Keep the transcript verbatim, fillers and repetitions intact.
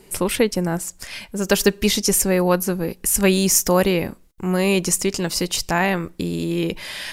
слушаете нас, за то, что пишете свои отзывы, свои истории. Мы действительно все читаем, и